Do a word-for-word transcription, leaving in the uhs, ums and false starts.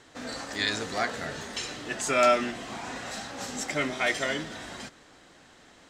It is a black card. It's um, it's kind of a high card.